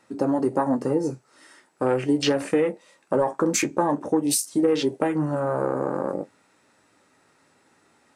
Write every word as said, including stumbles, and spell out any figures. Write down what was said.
notamment des parenthèses. Euh, je l'ai déjà fait. Alors comme je suis pas un pro du stylet, j'ai pas une... Euh...